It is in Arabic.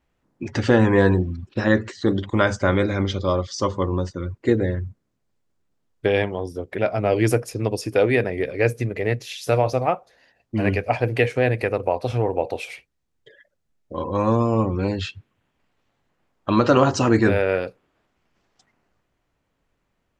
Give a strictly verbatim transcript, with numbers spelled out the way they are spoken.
انت فاهم يعني، في حاجات كتير بتكون عايز تعملها مش هتعرف، سفر مثلا كده يعني. فاهم قصدك. لا انا اغيظك سنه بسيطه قوي، انا اجازتي ما كانتش سبعة و7. انا امم. كانت احلى من كده شويه، انا كانت اربعتاشر و14. اه ماشي. عامة واحد صاحبي كده.